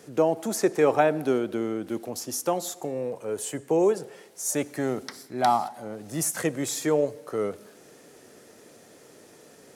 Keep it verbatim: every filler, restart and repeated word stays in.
Dans tous ces théorèmes de, de, de consistance, ce qu'on euh, suppose, c'est que la euh, distribution que